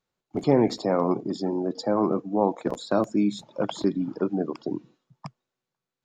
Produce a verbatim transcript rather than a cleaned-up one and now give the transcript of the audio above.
Mechanicstown is in the Town of Wallkill, southeast of City of Middleton.